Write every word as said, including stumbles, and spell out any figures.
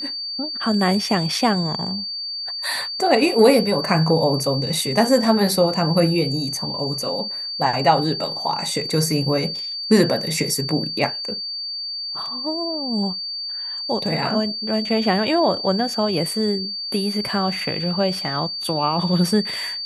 嗯，好难想象哦。对，因为我也没有看过欧洲的雪，但是他们说他们会愿意从欧洲来到日本滑雪，就是因为日本的雪是不一样的。哦，我对啊，完完全想象，因为我我那时候也是第一次看到雪，就会想要抓，或是